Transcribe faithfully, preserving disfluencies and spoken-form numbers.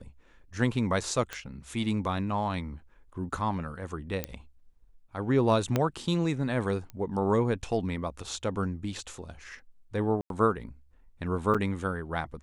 Drinking by suction, feeding by gnawing grew commoner every day. I realized more keenly than ever what Moreau had told me about the stubborn beast flesh. They were reverting, and reverting very rapidly.